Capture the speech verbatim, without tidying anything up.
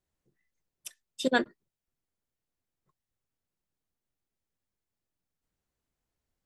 ที่มัน